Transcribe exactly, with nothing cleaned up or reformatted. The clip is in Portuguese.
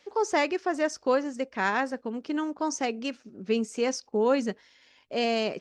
não consegue fazer as coisas de casa, como que não consegue vencer as coisas. É,